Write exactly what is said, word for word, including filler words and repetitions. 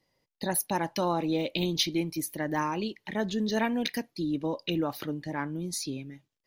Tra sparatorie e incidenti stradali raggiungeranno il cattivo e lo affronteranno insieme.